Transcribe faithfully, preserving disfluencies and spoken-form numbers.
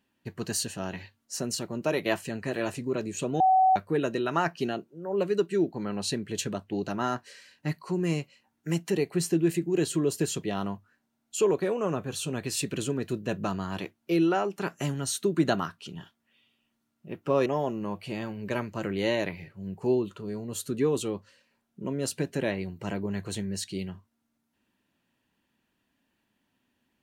che potesse fare, senza contare che affiancare la figura di sua moglie a quella della macchina non la vedo più come una semplice battuta, ma è come mettere queste due figure sullo stesso piano, solo che una è una persona che si presume tu debba amare e l'altra è una stupida macchina. E poi nonno, che è un gran paroliere, un colto e uno studioso, non mi aspetterei un paragone così meschino.